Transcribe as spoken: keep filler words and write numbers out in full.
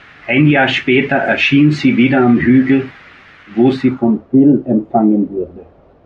Ein Jahr später erschien sie wieder am Hügel, wo sie von Bill empfangen wurde.